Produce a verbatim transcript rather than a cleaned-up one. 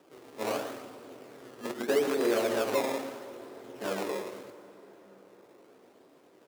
Basically, I have all.